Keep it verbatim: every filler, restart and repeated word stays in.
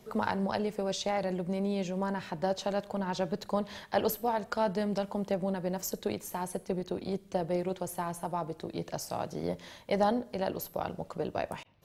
مع المؤلفة والشاعرة اللبنانية جمانة حداد، إن شاء الله تكون عجبتكم. الأسبوع القادم ضلكم تابعونا بنفس التوقيت الساعة ستة بتوقيت بيروت والساعة سبعة بتوقيت السعودية. إذن إلى الأسبوع المقبل، باي باي.